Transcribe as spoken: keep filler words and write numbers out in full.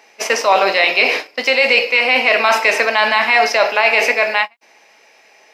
इससे सॉल्व हो जाएंगे। तो चलिए देखते हैं हेयर मास्क कैसे बनाना है, उसे अप्लाई कैसे करना है।